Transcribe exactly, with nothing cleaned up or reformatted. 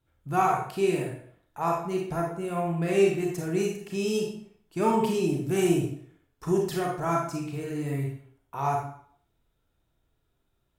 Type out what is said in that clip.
वाक्य अपनी पत्नियों में वितरित की, क्योंकि वे पुत्र प्राप्ति के लिए